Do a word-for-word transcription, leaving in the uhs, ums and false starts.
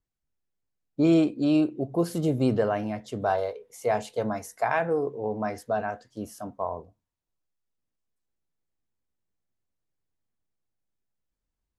E, e o custo de vida lá em Atibaia, você acha que é mais caro ou mais barato que São Paulo?